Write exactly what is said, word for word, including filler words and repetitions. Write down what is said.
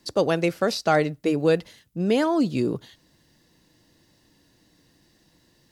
But when they first started, they would mail you